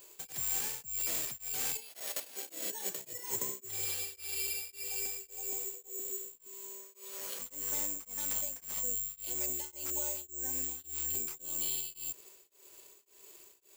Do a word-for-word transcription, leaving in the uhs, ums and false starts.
Everybody works on me.